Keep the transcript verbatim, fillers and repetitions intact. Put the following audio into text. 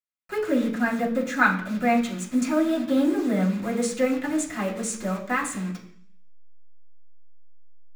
Quickly he climbed up the trunk and branches until he had gained the limb where the string of his kite was still fastened.